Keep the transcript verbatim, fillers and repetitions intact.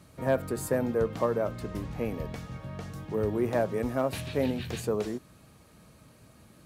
have to send their part out to be painted, where we have in-house painting facilities.